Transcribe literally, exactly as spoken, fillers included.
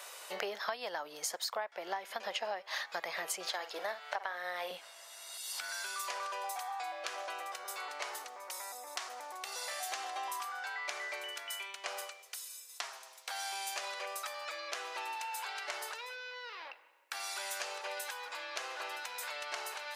影片可以留言 subscribe 俾 like 分享出去，我哋下次再見啦，拜拜。